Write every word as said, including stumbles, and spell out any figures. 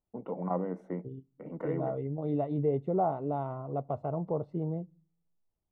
Juntos una vez, sí, Sí, es sí, la increíble. vimos y, la, y de hecho la, la, la pasaron por cine